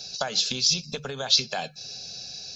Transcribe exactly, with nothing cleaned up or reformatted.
Espai físic de privacitat.